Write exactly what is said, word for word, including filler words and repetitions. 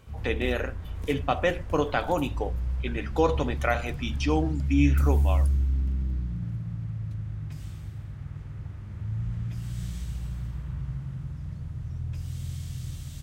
tener el papel protagónico en el cortometraje Beyond the Rumor.